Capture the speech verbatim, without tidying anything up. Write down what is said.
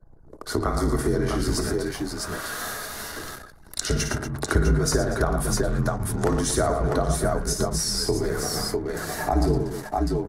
So ganz so gefährlich ist es nicht. Sonst können wir es ja nicht dampfen, dampfen. Wollte ich es ja auch nicht dampfen, ja, das so wäre es. Also, also.